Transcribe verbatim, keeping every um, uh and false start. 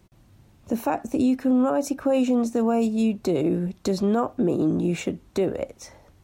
The fact that you can write equations the way you do does not mean you should do it.